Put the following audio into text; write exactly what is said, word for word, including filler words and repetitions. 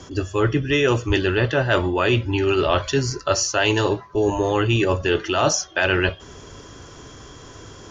The vertebrae of Milleretta have wide neural arches, a synapomorphy of their class, Pararepta.